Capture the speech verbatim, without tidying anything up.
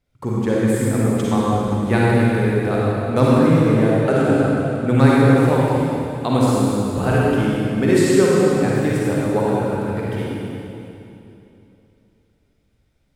ꯀꯨꯝꯖꯥ ꯂꯤꯁꯤꯡ ꯑꯃ ꯆꯃꯥꯄꯟ ꯌꯥꯡꯈꯩꯇꯔꯦꯠꯇ ꯉꯝꯈꯩ ꯀꯌꯥ ꯑꯗꯨꯅ ꯅꯨꯡꯉꯥꯏꯇꯕ ꯐꯥꯎꯈꯤ ꯑꯃꯁꯨꯡ ꯚꯥꯔꯠꯀꯤ ꯃꯤꯅꯤꯁꯇ꯭ꯔꯤ ꯑꯣꯐ ꯍꯣꯝ ꯑꯦꯐꯤꯌꯔꯁꯇ ꯋꯥꯀꯠ ꯑꯃ ꯊꯥꯡꯒꯠꯈꯤ꯫